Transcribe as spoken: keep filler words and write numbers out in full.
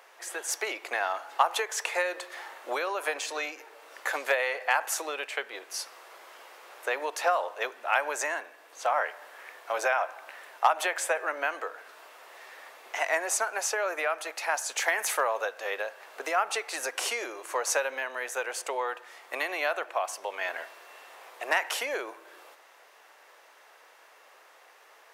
that speak now. Objects C A D will eventually convey absolute attributes. They will tell, it, I was in, sorry, I was out. Objects that remember. And it's not necessarily the object has to transfer all that data, but the object is a queue for a set of memories that are stored in any other possible manner. And that queue